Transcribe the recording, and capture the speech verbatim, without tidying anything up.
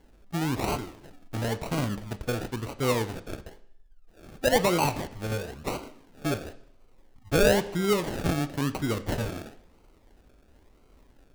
smoothies, and I turned to the place where the stairs were. What are the last words? Yes. All fear comes into your pen.